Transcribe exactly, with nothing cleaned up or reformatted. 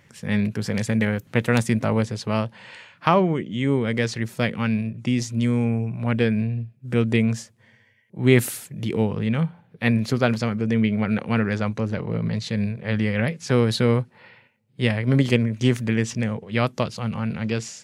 and to some extent the Petronas Twin Towers as well. How would you, I guess, reflect on these new modern buildings with the old, you know? And Sultan Abdul Samad building being one one of the examples that were mentioned earlier, right? So, so yeah, maybe you can give the listener your thoughts on, on I guess,